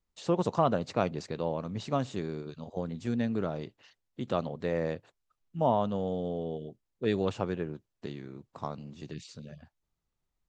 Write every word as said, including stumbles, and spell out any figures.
それこそカナダに近いんですけど、あのミシガン州の方にじゅうねんぐらいいたので、まあ、あの、英語が喋れるっていう感じですね。